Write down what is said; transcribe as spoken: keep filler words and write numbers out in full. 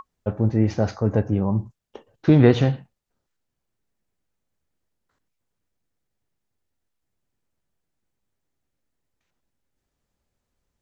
dal punto di vista ascoltativo. Tu invece?